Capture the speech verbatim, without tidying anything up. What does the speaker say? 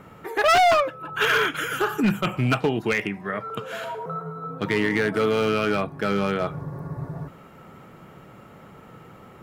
no, no way, bro. Okay, you're good. Go, go, go, go, go, go, go.